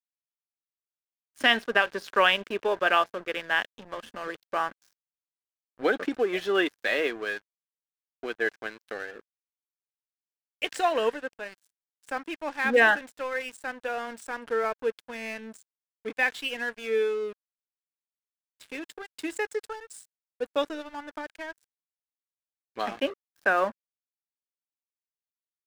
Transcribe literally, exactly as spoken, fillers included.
sense without destroying people, but also getting that emotional response. What do people usually say with with their twin stories? It's all over the place. Some people have yeah. twin stories, some don't. Some grew up with twins. We've actually interviewed two twin, two sets of twins with both of them on the podcast. Wow. I think so.